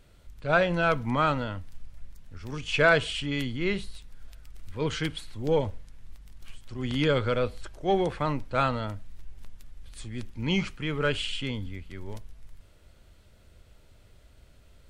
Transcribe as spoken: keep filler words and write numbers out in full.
Тайна обмана, журчащее есть волшебство в струе городского фонтана, в цветных превращениях его.